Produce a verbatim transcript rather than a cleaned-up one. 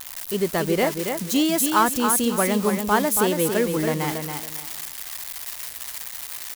இது தவிர G S R D C வழங்கும் பல சேவைகள் உள்ளன.